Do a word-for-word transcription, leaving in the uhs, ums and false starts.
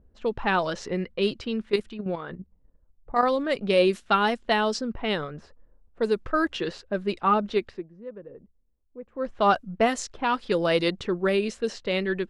Crystal Palace in eighteen fifty-one, Parliament gave five thousand pounds for the purchase of the objects exhibited, which were thought best calculated to raise the standard of